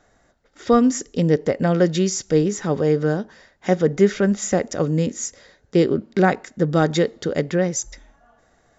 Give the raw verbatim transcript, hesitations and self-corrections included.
firms in the technology space however have A different set of needs they would like the budget to address